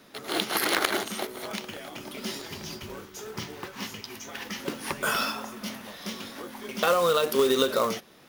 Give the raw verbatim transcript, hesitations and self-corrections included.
I don't really like the way they look on.